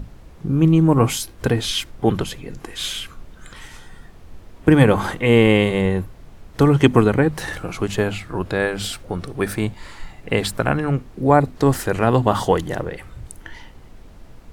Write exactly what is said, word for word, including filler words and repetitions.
mínimo los tres puntos siguientes. Primero, eh, todos los equipos de red, los switches, routers, puntos wifi, estarán en un cuarto cerrado bajo llave.